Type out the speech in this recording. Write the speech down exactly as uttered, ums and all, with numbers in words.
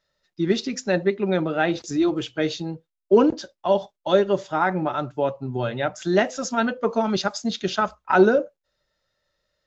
die wichtigsten Entwicklungen im Bereich S E O besprechen und auch eure Fragen beantworten wollen. Ihr habt es letztes Mal mitbekommen, ich habe es nicht geschafft, alle